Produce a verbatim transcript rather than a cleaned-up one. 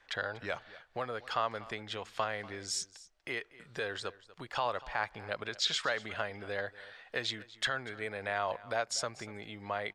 turn. Yeah. One of the common things you'll find is it. There's a we call it a packing nut, but it's just right behind there. As you turn it in and out, that's something that you might